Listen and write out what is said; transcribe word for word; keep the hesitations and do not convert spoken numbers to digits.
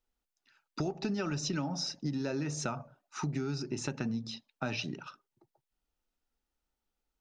Pour obtenir le silence, il la laissa, fougueuse et satanique, agir.